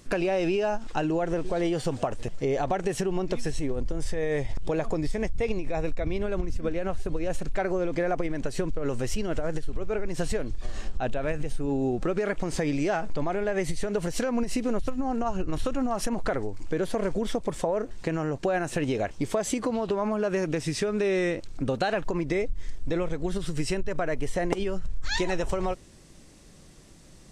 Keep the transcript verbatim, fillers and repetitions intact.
calidad de vida al lugar del cual ellos son parte, eh, aparte de ser un monto excesivo. Entonces, por las condiciones técnicas del camino, la municipalidad no se podía hacer cargo de lo que era la pavimentación, pero los vecinos, a través de su propia organización, a través de su propia responsabilidad, tomaron la decisión de ofrecer al municipio. Nosotros, no, no, nosotros nos hacemos cargo, pero esos recursos, por favor, que nos los puedan hacer llegar. Y fue así como tomamos la de decisión de dotar al comité de los recursos suficientes para que sean ellos quienes de forma